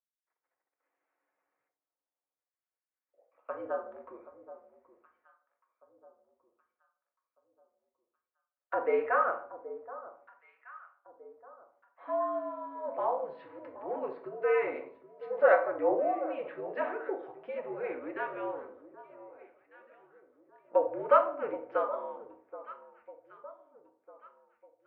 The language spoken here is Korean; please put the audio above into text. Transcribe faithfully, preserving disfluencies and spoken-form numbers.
아, 내가? 아, 나는 저도 모르겠어. 근데 진짜 약간 영혼이 존재할 것 같기도 해. 왜냐면 막 무당들 있잖아.